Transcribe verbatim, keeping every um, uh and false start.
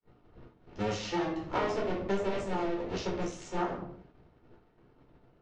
You should also be busy as hell. You should be slow.